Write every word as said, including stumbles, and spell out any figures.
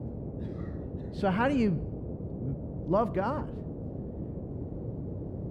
So how do you love God?